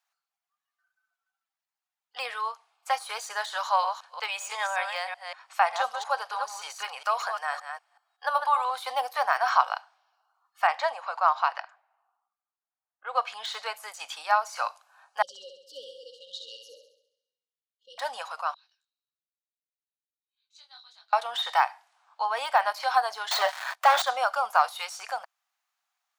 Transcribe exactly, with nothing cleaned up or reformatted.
例如，在学习的时候，对于新人而言，反正不会的东西对你都很难，那么不如学那个最难的好了，反正你会惯化的。如果平时对自己提要求，那就用最严格的方式来做，反正你也会惯化的。现在回想高中时代，我唯一感到缺憾的就是当时没有更早学习更难。